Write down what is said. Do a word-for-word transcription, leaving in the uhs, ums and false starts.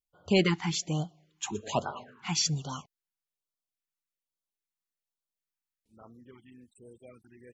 대답하시되 좋도다 하시니라. 남겨진 제자들에게